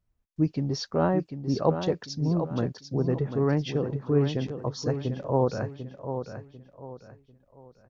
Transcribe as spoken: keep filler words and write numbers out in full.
We can describe the object's movement with a differential equation of second order.